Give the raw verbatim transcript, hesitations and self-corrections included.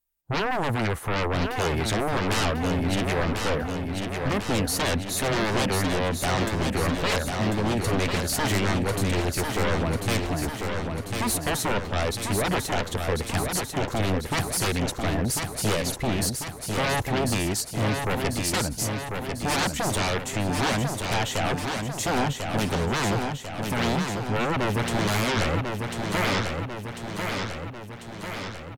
Rolling over your four oh one k is only allowed when you leave your employer. That being said, sooner or later you are bound to leave your employer, and you will need to make a decision on what to do with your four oh one k plan. This also applies to other tax-deferred accounts, including thrift savings plans, T S Ps, four oh three Bs, and four fifty-sevens. Your options are to one, cash out, two, make it a roll, three, roll it over to an I R A, four,